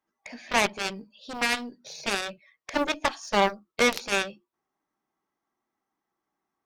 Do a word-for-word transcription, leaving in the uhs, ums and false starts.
cyffredin, hunan-lle, cymdeithasol, y lle.